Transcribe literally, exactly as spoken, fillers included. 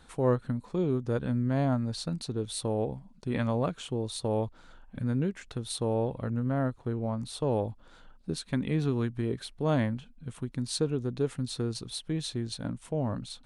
For I conclude that in man the sensitive soul, the intellectual soul, and the nutritive soul are numerically one soul. This can easily be explained if we consider the differences of species and forms.